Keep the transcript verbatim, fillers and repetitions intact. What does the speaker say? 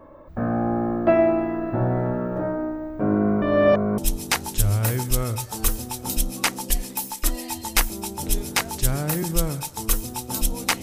Jiva. Jiva.